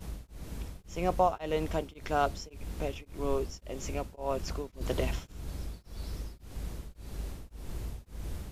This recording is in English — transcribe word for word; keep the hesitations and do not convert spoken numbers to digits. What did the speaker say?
Singapore Island Country Club, Saint Patrick Roads, and Singapore School for the Deaf.